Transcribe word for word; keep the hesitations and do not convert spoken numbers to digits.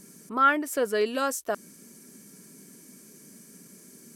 मांड सजयल्लो आसता.